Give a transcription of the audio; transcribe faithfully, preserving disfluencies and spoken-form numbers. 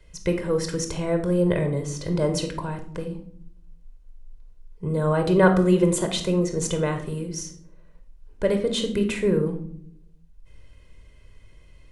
His big host was terribly in earnest, and answered quietly, "No, I do not believe in such things, Mister Matthews. But if it should be true—"